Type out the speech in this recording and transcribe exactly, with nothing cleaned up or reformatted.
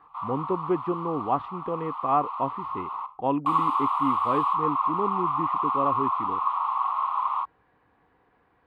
মন্তব্যের জন্য ওয়াশিংটনে তার অফিসে কলগুলি একটি ভয়েসমেল পুনর্নির্দেশিত করা হয়েছিল।